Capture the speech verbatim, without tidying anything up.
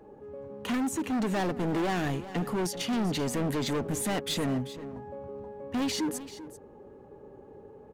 Cancer can develop in the eye and cause changes in visual perception. Patients